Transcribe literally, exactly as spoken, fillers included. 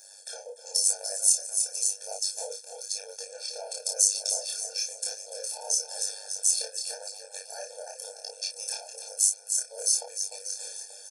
Körperbewusstsein für diesen Platz potenzielle Dinge startet, als sich gleich vorschwingt eine neue Phase. Sicherlich kann man hier den einen oder anderen Wunsch nie haben, als ein neues Hobby.